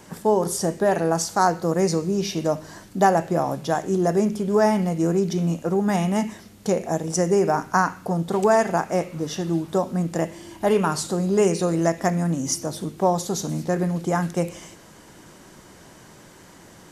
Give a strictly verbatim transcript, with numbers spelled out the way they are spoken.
forse per l'asfalto reso viscido dalla pioggia. Il ventiduenne di origini rumene che risiedeva a Controguerra è deceduto, mentre è rimasto illeso il camionista. Sul posto sono intervenuti anche